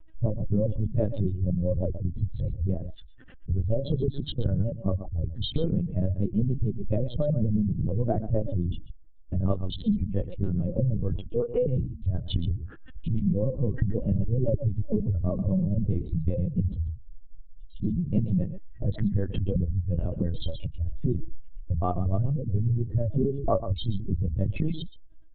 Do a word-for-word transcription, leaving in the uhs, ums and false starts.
but a girl with tattoos are more likely to say yes. The results of this experiment are quite disturbing, as they indicate that satisfying women with low back tattoos, and I'll just interject here in my own words, or a tattoo, can be more approachable and more likely to open about going on dates and getting intimate. intimate as compared to women who do not wear such a tattoo. The bottom line, women with tattoos are perceived as adventurous,